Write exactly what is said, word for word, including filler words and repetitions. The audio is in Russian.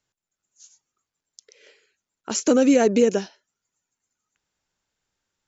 Останови обеда!